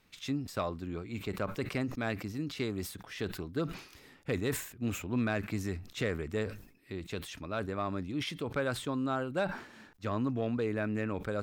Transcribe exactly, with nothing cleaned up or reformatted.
için saldırıyor. İlk etapta kent merkezinin çevresi kuşatıldı. Hedef Musul'un merkezi. Çevrede e, çatışmalar devam ediyor. IŞİD operasyonlarda canlı bomba eylemlerine, operasyon